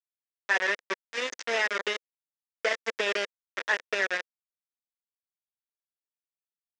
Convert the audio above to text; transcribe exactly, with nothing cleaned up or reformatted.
uh, designated unfair